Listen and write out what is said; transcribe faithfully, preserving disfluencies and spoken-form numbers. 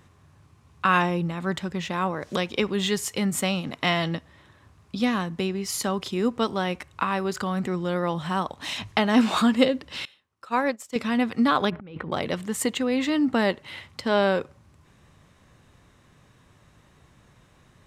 I never took a shower. Like, it was just insane. And yeah, baby's so cute, but like I was going through literal hell. And I wanted cards to kind of not like make light of the situation, but to